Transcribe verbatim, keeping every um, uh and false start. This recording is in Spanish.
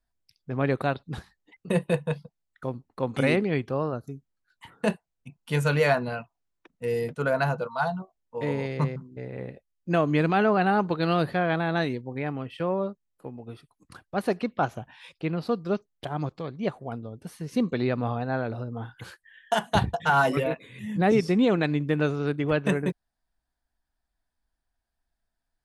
de Mario Kart, con, con ¿Y premios y todo, así. quién solía ganar? Eh, ¿tú le ganas a tu hermano? O... Eh, eh, no, mi hermano ganaba porque no dejaba ganar a nadie, porque digamos, yo, como que yo- pasa, ¿qué pasa? Que nosotros estábamos todo el día jugando, entonces siempre le íbamos a ganar a los demás, Ah, porque ya. nadie tenía una Nintendo sesenta y cuatro.